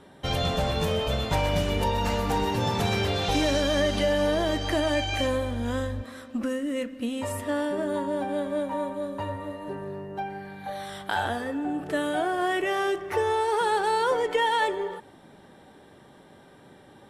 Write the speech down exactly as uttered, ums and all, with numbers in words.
Tiada kata berpisah antara